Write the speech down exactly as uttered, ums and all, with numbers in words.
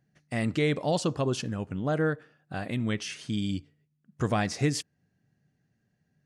And Gabe also published an open letter uh, in which he provides his